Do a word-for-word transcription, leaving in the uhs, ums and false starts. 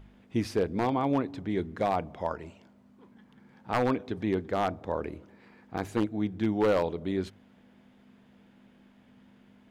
He said, Mom, I want it to be a God party. I want it to be a God party. I think we do well to be as